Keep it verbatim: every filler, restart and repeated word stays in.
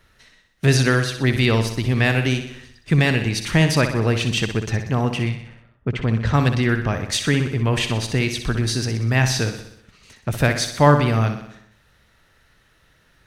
Visitors reveals the humanity, humanity's trance-like relationship with technology, which when commandeered by extreme emotional states produces a massive effects far beyond